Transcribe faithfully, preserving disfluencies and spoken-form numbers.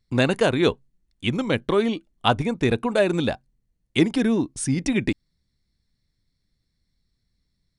നിനക്കറിയോ, ഇന്ന് മെട്രോയിൽ അധികം തിരക്കുണ്ടായിരുന്നില്ല. എനിക്കൊരു സീറ്റ് കിട്ടി.